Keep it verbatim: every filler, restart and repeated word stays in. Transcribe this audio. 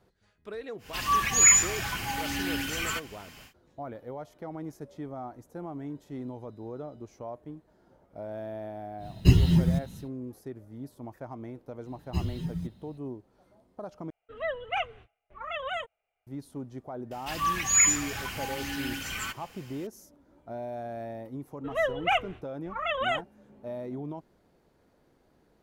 Para ele é um passo importante para se manter na vanguarda. Olha, eu acho que é uma iniciativa extremamente inovadora do shopping, é, que oferece um serviço, uma ferramenta, através de uma ferramenta que todo, praticamente, serviço de qualidade, que oferece rapidez, é, informação instantânea, né? É, e o nosso